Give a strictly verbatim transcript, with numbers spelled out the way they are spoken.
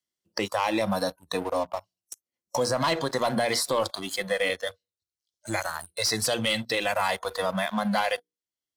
tutta Italia, ma da tutta Europa. Cosa mai poteva andare storto, vi chiederete? La RAI. Essenzialmente la RAI poteva ma- mandare